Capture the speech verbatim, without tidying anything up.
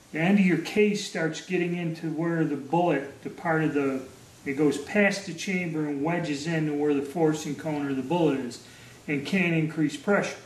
the end of your case starts getting into where the bullet, the part of the, it goes past the chamber and wedges into where the forcing cone or the bullet is, and can increase pressure.